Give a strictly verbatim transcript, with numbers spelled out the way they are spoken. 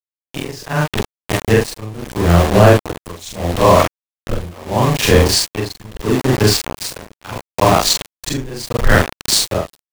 He is active and gets over the ground lively for a small dog, but in a long chase is completely distanced and outclassed to his apparent disgust.